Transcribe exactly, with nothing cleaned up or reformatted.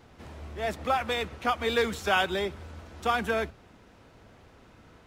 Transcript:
Yes, Blackbeard cut me loose, sadly. Time to